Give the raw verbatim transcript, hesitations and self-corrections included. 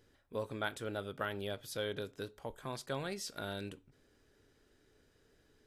Welcome back to another brand new episode of the podcast, guys, and